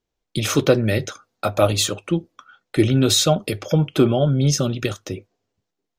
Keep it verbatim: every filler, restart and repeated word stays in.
Il faut admettre, à Paris surtout, que l'innocent est promptement mis en liberté.